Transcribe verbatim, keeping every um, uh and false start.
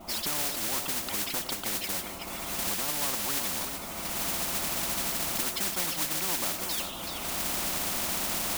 still working paycheck to paycheck without a lot of breathing room. There are two things we can do about this.